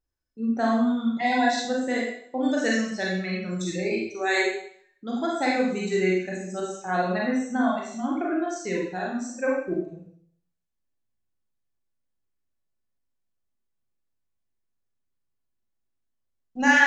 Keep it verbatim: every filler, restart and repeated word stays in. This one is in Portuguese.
Então, é, eu acho que você como vocês não se alimentam direito, aí não consegue ouvir direito o que as pessoas falam, né, mas não, isso não é um problema seu, tá, não se preocupa. Na